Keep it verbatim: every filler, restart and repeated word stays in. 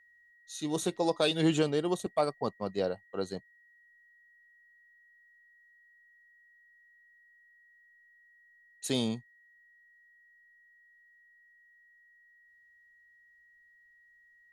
Se você colocar aí no Rio de Janeiro, você paga quanto uma diária, por exemplo? Sim,